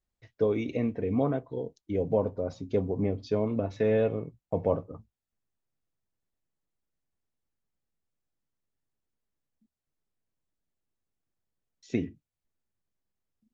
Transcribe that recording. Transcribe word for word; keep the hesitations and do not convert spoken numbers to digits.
Estoy entre Mónaco y Oporto, así que bu- mi opción va a ser Oporto. Sí,